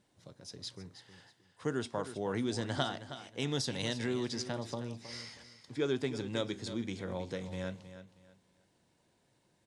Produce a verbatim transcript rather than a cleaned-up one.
fuck, I say Spring. Critters Part Four. He was in uh, Amos and Andrew, which is kind of funny. A few other things of note because we'd be here all day, man.